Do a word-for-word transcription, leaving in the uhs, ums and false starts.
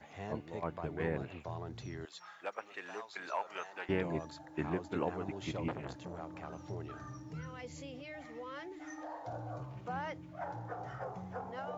handpicked by Wilma and volunteers. لبس اللب الأبيض جامد، اللب الأبيض الكبير throughout California. Now I see here's one, but no.